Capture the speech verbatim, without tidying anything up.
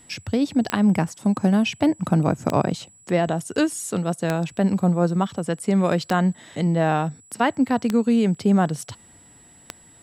Gespräch mit einem Gast vom Kölner Spendenkonvoi für euch. Wer das ist und was der Spendenkonvoi so macht, das erzählen wir euch dann in der zweiten Kategorie im Thema des Tages.